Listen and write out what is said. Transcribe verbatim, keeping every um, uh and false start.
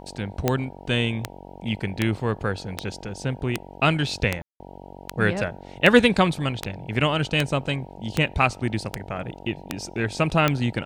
most important thing you can do for a person, just to simply understand where yep. it's at. Everything comes from understanding. If you don't understand something, you can't possibly do something about it. If there's sometimes you can